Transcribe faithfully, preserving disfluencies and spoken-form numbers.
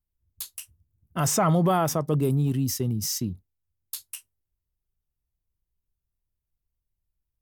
asaa mụbaa asatọ ga-enye iri ise na isii.